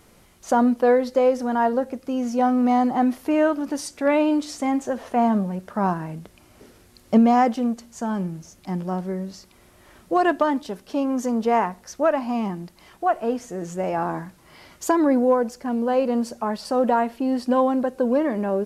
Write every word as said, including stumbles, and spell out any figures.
Some Thursdays when I look at these young men, am filled with a strange sense of family pride. Imagined sons and lovers. What a bunch of kings and jacks, what a hand, what aces they are. Some rewards come late and are so diffuse no one but the winner knows